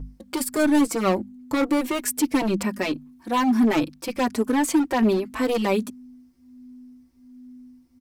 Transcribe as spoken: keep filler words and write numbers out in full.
छत्तीसगढ़ रायजोआव कर्वेभेक्स टिकानि थाखाय रां होनाय टिका थुग्रा सेन्टारनि फारिलाइ